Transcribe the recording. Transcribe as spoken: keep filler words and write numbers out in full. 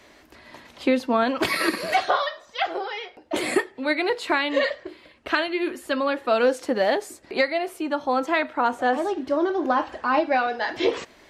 Here's one. Don't show it. We're gonna try and kind of do similar photos to this. You're gonna see the whole entire process. I like don't have a left eyebrow in that picture.